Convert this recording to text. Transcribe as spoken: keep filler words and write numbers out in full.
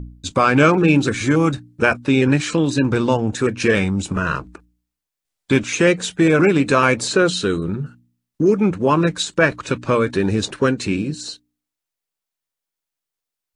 is by no means assured that the initials in belong to a James map. Did Shakespeare really die so soon? Wouldn't one expect a poet in his twenties?